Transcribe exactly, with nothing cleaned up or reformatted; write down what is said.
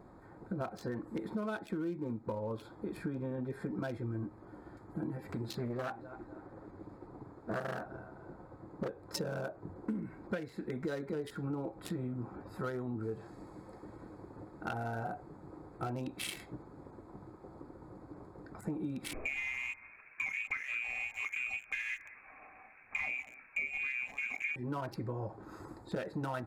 That's it. It's not actually reading in bars, it's reading a different measurement. I don't know if you can see that. Uh, but uh, basically it goes from zero to three hundred. Uh, and each, I think each ninety bar, so it's ninety